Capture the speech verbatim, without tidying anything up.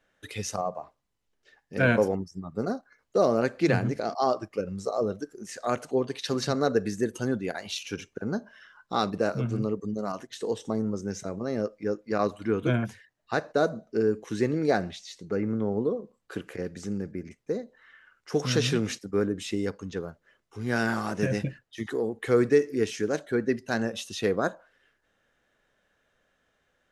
hesaba e, Evet. babamızın adına. Doğal olarak Hı hı. girerdik, a- aldıklarımızı alırdık. İşte artık oradaki çalışanlar da bizleri tanıyordu yani, işçi çocuklarını. Ha bir de Hı hı. bunları bunları aldık. İşte Osman Yılmaz'ın hesabına ya- ya- yazdırıyorduk. Evet. Hatta e, kuzenim gelmişti, işte dayımın oğlu Kırkaya bizimle birlikte. Çok Hı hı. şaşırmıştı böyle bir şey yapınca ben. Bu ya dedi. Çünkü o köyde yaşıyorlar. Köyde bir tane işte şey var.